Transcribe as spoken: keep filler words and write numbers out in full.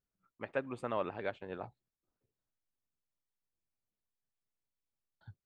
محتاج له سنة ولا حاجة عشان يلعب.